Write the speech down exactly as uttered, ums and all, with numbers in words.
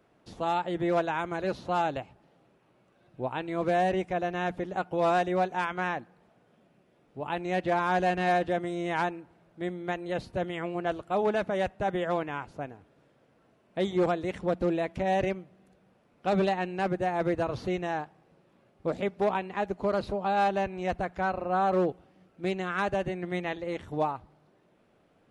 الصائب والعمل الصالح، وأن يبارك لنا في الأقوال والأعمال، وأن يجعلنا جميعا ممن يستمعون القول فيتبعون أحسنه. أيها الإخوة الأكارم، قبل أن نبدأ بدرسنا أحب أن أذكر سؤالا يتكرر من عدد من الإخوة،